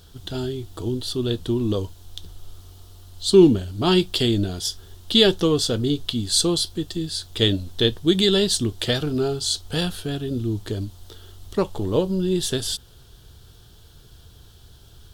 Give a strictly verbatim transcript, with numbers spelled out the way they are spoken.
Tai consuletulo. Sume, Maecenas, quiatos amicis hospitis, centet vigiles lucernas perferin lucem, proculomnis est